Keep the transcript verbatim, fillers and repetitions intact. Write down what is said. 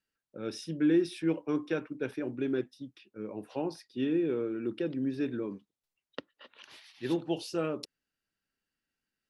euh, ciblé sur un cas tout à fait emblématique euh, en France, qui est euh, le cas du Musée de l'Homme. Et donc pour ça,